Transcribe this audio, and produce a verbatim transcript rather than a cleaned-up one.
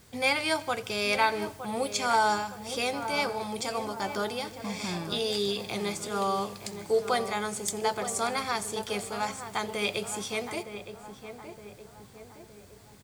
Nervios porque eran mucha gente, hubo mucha convocatoria uh-huh. y en nuestro cupo entraron sesenta personas, así que fue bastante exigente.